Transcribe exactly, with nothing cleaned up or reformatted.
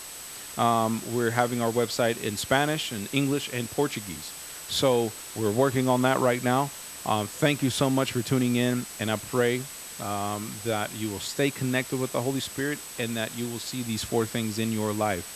Um, we're having our website in Spanish and English and Portuguese. So we're working on that right now. Um, thank you so much for tuning in, and I pray um, that you will stay connected with the Holy Spirit and that you will see these four things in your life.